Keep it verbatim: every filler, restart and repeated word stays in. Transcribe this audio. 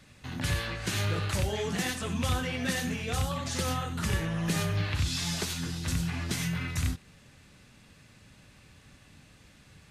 The cold hands of money men, the ultra cool.